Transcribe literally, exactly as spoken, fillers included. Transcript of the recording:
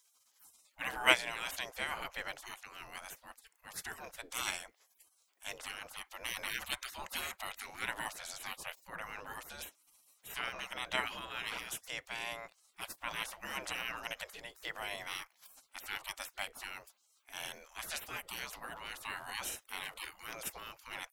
Whatever reason you're listening to, I hope you've been popular with us. We're, we're starting today in John chapter nine. I've got the full chapter, it's a lot of verses, it's actually forty-one verses. So I'm not going to do a whole lot of housekeeping, explanation. We're in John, we're going to continue to keep writing that. So I've got this big chunk. And let's just let God's word wash over us. And I've got one small point at